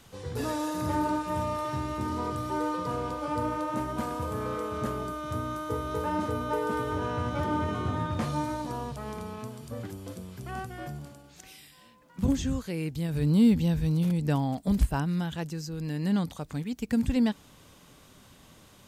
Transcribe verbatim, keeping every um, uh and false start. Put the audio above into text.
Bonjour et bienvenue, bienvenue dans Ondes Femmes, Radio Zone quatre-vingt-treize point huit et comme tous les mercredis.